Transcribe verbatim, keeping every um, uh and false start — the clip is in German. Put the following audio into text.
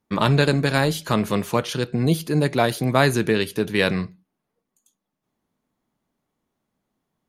Im anderen Bereich kann von Fortschritten nicht in der gleichen Weise berichtet werden.